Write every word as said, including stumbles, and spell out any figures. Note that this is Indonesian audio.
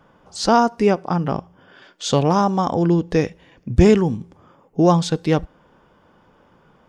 Setiap Anda selama ulu te belum uang setiap